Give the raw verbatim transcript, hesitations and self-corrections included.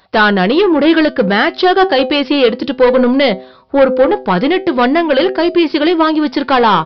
தான் அணியும் உடைகளுக்கு மேட்சாக கைபேசியை எடுத்துட்டு போகணும்னு ஒரு பொண்ணு பதினெட்டு வண்ணங்களில் கைபேசிகளை வாங்கி வச்சிருக்காளா?